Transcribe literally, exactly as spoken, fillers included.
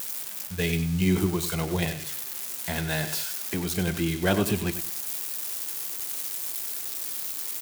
they knew who was going to win, and that it was going to be relatively